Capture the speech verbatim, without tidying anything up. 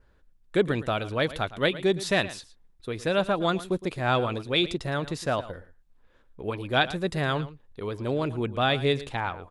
Gudbrand thought his wife talked right good sense, so he set off at once with the cow on his way to town to sell her. But when he got to the town, there was no one who would buy his cow.